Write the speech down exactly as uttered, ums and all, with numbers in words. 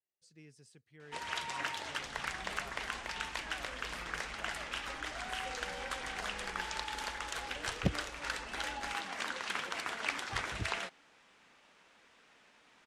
University is a superior.